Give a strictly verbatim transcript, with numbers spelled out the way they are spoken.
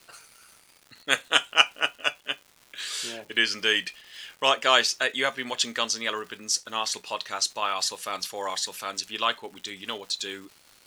Yeah. It is indeed. Right, guys, uh, you have been watching Guns and Yellow Ribbons, an Arsenal podcast by Arsenal fans for Arsenal fans. If you like what we do, you know what to do.